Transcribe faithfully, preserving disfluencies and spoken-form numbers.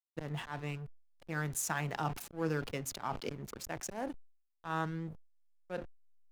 than having parents sign up for their kids to opt in for sex ed. Um, but